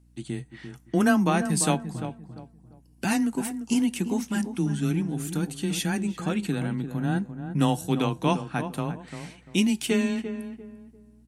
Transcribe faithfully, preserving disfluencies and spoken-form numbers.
دیگه اونم باید حساب کنه. بعد میگفت اینو که گفت من دوزاریم افتاد که شاید این کاری که دارن میکنن ناخودآگاه حتی اینه که